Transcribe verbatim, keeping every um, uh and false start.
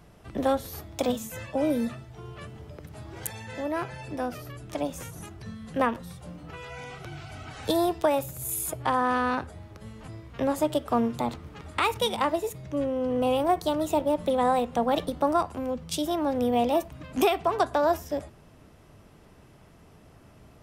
dos, tres. Uy. uno, dos, tres. Vamos. Y pues uh, no sé qué contar. Ah, es que a veces mmm, me vengo aquí a mi servidor privado de Tower y pongo muchísimos niveles. Pongo todos